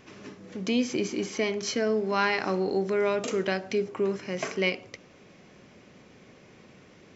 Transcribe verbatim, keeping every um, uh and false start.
this is essential why our overall productive growth has lagged